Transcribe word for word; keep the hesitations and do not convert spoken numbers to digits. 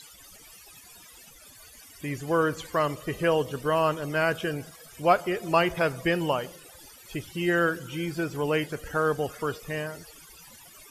These words from Kahil Gibran, imagine what it might have been like to hear Jesus relate a parable firsthand.